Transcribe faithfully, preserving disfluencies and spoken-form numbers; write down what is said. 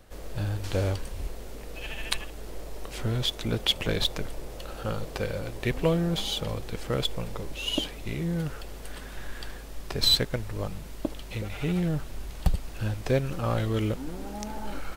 And uh, first let's place the, uh, the deployers. So the first one goes here, the second one in here, and then I will